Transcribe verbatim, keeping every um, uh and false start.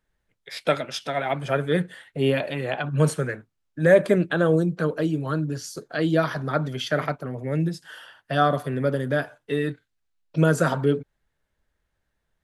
اشتغل اشتغل يا عم مش عارف ايه. هي هي مهندس مدني. لكن انا وانت واي مهندس، اي واحد معدي في الشارع حتى لو مش مهندس، هيعرف ان مدني ده اتمسح